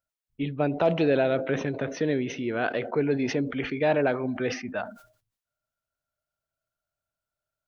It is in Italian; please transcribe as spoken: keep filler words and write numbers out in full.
Il vantaggio della rappresentazione visiva è quello di semplificare la complessità.